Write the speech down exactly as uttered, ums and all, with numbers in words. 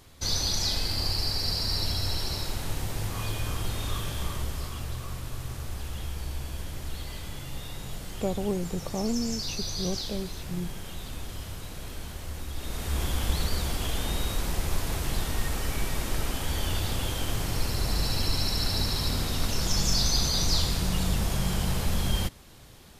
Второе дыхание, четвертая семь.